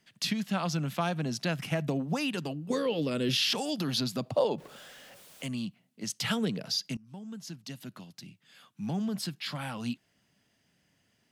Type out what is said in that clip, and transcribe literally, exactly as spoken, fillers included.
two thousand five and his death had the weight of the world on his shoulders as the Pope. And he is telling us in moments of difficulty, moments of trial, he